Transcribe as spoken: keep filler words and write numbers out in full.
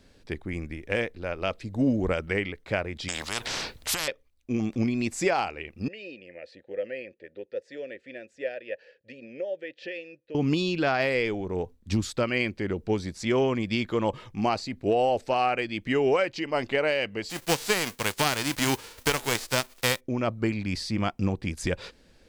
quindi è la, la figura del caregiver, c'è un, un iniziale, minima sicuramente, dotazione finanziaria di novecentomila euro. Giustamente le opposizioni dicono ma si può fare di più, e eh, ci mancherebbe, si può sempre fare di più, però questa è una bellissima notizia.